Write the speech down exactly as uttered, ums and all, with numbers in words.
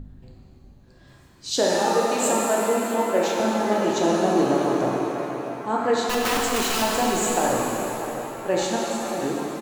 शरणागती संबंधित हा प्रश्न मला विचारला गेला होता. हा प्रश्न विश्वाचा विस्तार आहे. प्रश्न